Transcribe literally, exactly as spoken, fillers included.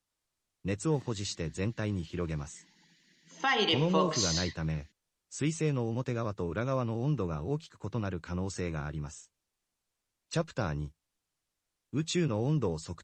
熱を保持して全体に広げます。この毛布がないため、水星の表側と裏側の温度が大きく異なる可能性があります。チャプターに、宇宙の温度を測